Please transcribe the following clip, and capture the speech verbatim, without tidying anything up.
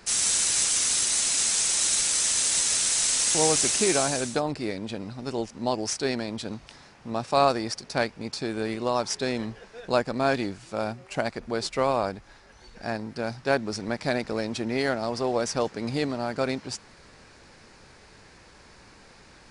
Well, as a kid I had a donkey engine, a little model steam engine. And my father used to take me to the live steam locomotive uh, track at West Ryde. And uh, Dad was a mechanical engineer and I was always helping him, and I got interested